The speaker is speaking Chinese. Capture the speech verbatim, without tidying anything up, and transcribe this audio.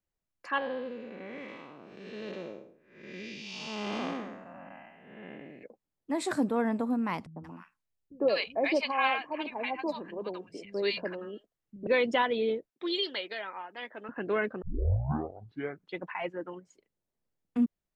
他那是很多人都会买的吗？对，而且他他这台他做很多东西，所以可能一个人家里不一定每个人啊，但是可能很多人可能这个牌子的东西。嗯，